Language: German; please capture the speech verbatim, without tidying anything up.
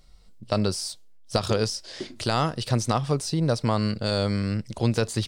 Landessache ist. Klar, ich kann es nachvollziehen, dass man ähm, grundsätzlich